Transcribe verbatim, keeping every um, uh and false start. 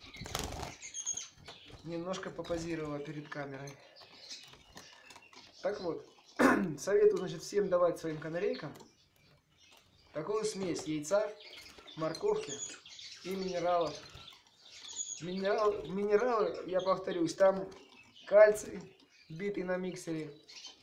Немножко попозировала перед камерой. Так вот, советую, значит, всем давать своим канарейкам такую смесь яйца, морковки и минералов. Минерал, минералы, я повторюсь, там кальций, битый на миксере,